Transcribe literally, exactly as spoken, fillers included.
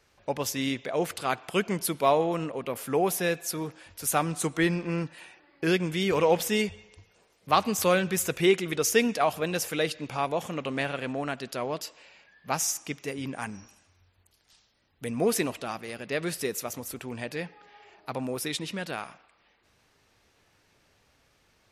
ob er sie beauftragt, Brücken zu bauen oder Flosse zu, zusammenzubinden, irgendwie, oder ob sie warten sollen, bis der Pegel wieder sinkt, auch wenn das vielleicht ein paar Wochen oder mehrere Monate dauert. Was gibt er ihnen an? Wenn Mose noch da wäre, der wüsste jetzt, was man zu tun hätte, aber Mose ist nicht mehr da.